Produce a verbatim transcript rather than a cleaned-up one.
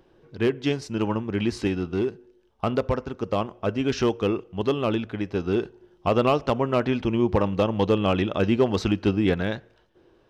Red Jains நிறுவனம் release செய்தது. அந்த படத்திற்கு தான் அதிக ஷோக்கள் முதல் நாளில் கிடைத்தது. அதனால் தமிழ்நாட்டில் துணிவு படம் தான் முதல் நாளில் அதிகம் வசூலித்தது என